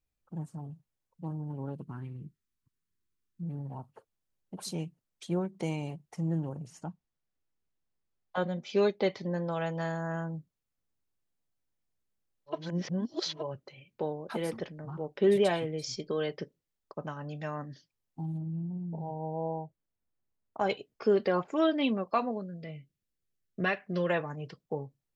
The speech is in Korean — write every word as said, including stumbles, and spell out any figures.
그래서 그런 노래도 많이 듣는 것 같아. 혹시 비 올 때 듣는 노래 있어? 나는 비 올 때 듣는 노래는 없는 것 같아. 뭐 예를 팝송? 들면 아, 뭐 빌리 좋지, 좋지. 아일리시 노래 듣거나 아니면 음, 어, 아, 그 내가 풀네임을 까먹었는데 맥 노래 많이 듣고